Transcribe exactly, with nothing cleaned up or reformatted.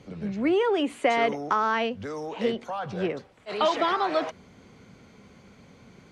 really said, I hate you. Obama looked